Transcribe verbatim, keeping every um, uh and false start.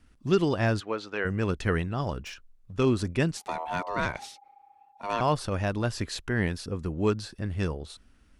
Little as was their military knowledge, those against them had less. They also had less experience of the woods and hills.